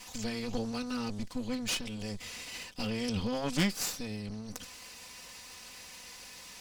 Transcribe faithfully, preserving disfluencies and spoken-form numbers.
ורומן הביקורים של אריאל הורוביץ.